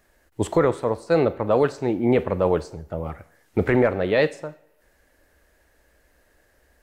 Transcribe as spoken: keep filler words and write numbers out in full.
Ускорился рост цен на продовольственные и непродовольственные товары. Например, на яйца,